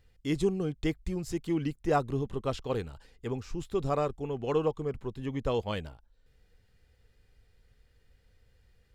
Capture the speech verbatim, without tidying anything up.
এজন্যই টেকটিউনসে কেউ লিখতে আগ্রহ প্রকাশ করে না এবং সুস্থ ধারার কোনও বড় রকমের প্রতিযোগিতাও হয় না